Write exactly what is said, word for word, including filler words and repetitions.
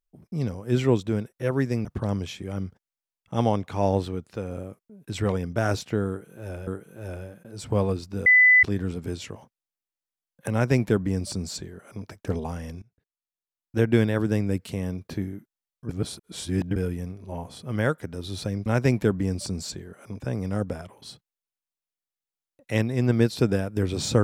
you know, Israel's doing everything. I promise you. I'm I'm on calls with the uh, Israeli ambassador uh, uh, as well as the leaders of Israel. And I think they're being sincere. I don't think they're lying. They're doing everything they can to reverse civilian loss. America does the same. And I think they're being sincere. I don't think in our battles. And in the midst of that, there's a certain